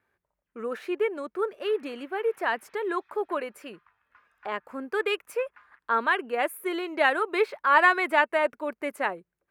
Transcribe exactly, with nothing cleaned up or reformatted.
রসিদে নতুন এই ডেলিভারি চার্জটা লক্ষ্য করেছি। এখন তো দেখছি আমার গ্যাস সিলিন্ডারও বেশ আরামে যাতায়াত করতে চায়।